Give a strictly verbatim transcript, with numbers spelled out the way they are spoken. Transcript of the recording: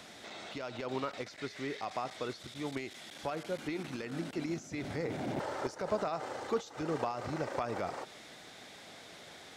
क्या यमुना एक्सप्रेसवे आपात परिस्थितियों में फाइटर प्लेन की लैंडिंग के लिए सेफ है? इसका पता कुछ दिनों बाद ही लग पाएगा।